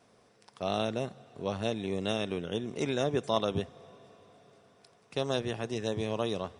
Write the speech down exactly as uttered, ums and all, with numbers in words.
قال وهل ينال العلم إلا بطلبه، كما في حديث أبي هريرة